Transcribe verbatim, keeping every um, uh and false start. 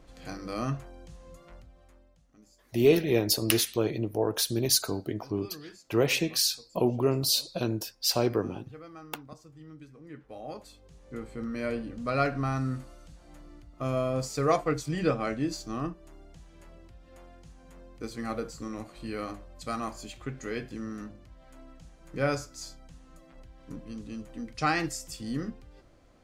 Panda. The aliens on display in Vork's miniscope include Dreshix, Ogrons and Cybermen. Ich habe meinen Wasser-Demon ein bisschen umgebaut, für, für mehr, weil halt mein äh, Seraph als Leader halt ist, ne? Deswegen hat er jetzt nur noch hier zweiundachtzig Crit Rate im, wie heißt, in, in, im Giants Team.